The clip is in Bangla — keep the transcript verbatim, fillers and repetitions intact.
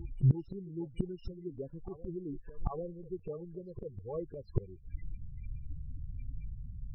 নতুন লোকজনের সঙ্গে দেখা করতে হলেই আমার মধ্যে কেমন যেন একটা ভয় কাজ করে।